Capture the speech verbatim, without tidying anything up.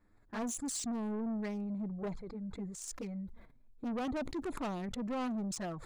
As the snow and rain had wetted him to the skin, he went up to the fire to dry himself.